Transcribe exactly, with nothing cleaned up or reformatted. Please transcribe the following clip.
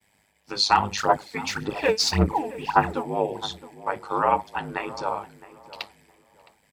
The soundtrack featured the hit single "Behind the Walls" by Kurupt and Nate Dogg.